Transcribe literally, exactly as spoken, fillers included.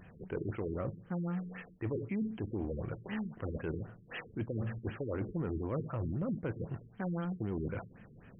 den frågan. Mm. Det var ytterst ovanligt på den tiden. Utan det svarade kommunen, det var en annan person mm. som gjorde det.